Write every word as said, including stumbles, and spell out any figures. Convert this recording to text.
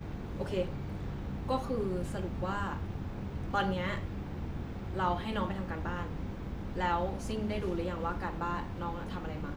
โอเคก็คือสรุปว่าตอนนี้เราให้น้องไปทำการบ้านแล้วซิ่งได้ดูหรือยังว่าการบ้านน้องทำอะไรมา